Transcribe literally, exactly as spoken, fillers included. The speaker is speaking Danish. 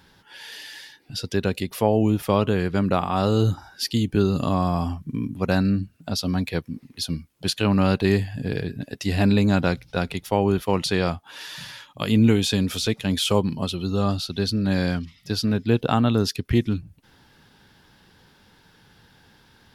altså det der gik forud for det, hvem der ejede skibet, og hvordan altså man kan ligesom beskrive noget af det, øh, de handlinger der, der gik forud i forhold til at, at indløse en forsikringssum og så videre. Så det er sådan, øh, det er sådan et lidt anderledes kapitel.